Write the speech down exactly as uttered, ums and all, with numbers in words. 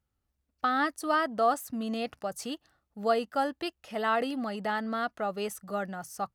पाँच वा दस मिनेटपछि वैकल्पिक खेलाडी मैदानमा प्रवेश गर्न सक्छ।